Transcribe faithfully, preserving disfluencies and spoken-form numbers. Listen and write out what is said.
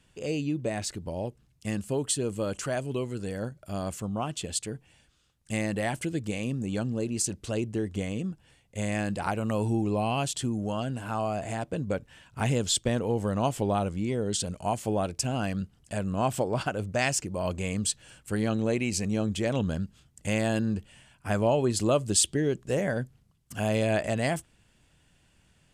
A A U basketball, and folks have uh, traveled over there uh, from Rochester. And after the game, the young ladies had played their game. And I don't know who lost, who won, how it happened, but I have spent over an awful lot of years, an awful lot of time at an awful lot of basketball games for young ladies and young gentlemen. And I've always loved the spirit there. I uh, and after